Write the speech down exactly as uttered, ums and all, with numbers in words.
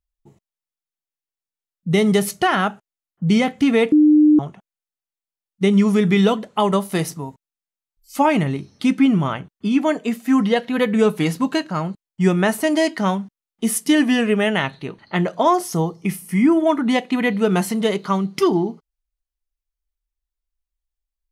Then just tap deactivate account. Then you will be logged out of Facebook. Finally, keep in mind, even if you deactivated your Facebook account, your Messenger account still will remain active. And also, if you want to deactivate your Messenger account too,